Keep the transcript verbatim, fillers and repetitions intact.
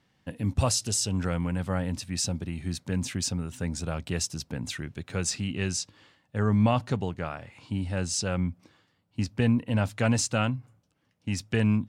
imposter syndrome whenever I interview somebody who's been through some of the things that our guest has been through, because he is a remarkable guy. He has um, he's been in Afghanistan. He's been